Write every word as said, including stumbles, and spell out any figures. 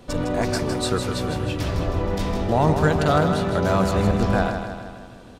It's an excellent surface finish. Long print times are now a thing of the past.